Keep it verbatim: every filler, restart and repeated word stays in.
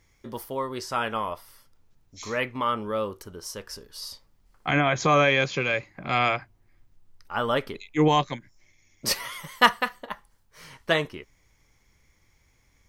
Before we sign off, Greg Monroe to the Sixers. I know, I saw that yesterday. Uh, I like it. You're welcome. Thank you.